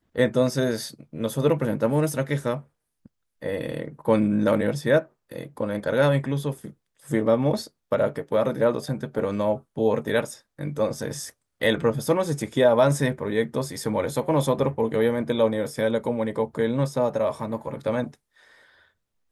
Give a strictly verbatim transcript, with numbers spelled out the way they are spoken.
Entonces, nosotros presentamos nuestra queja eh, con la universidad, eh, con el encargado incluso fi- firmamos para que pueda retirar al docente, pero no pudo retirarse. Entonces, el profesor nos exigía avances de proyectos y se molestó con nosotros porque obviamente la universidad le comunicó que él no estaba trabajando correctamente.